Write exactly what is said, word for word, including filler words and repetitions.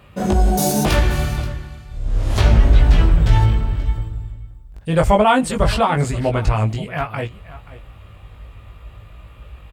In der Formel eins überschlagen sich momentan die Ereignisse.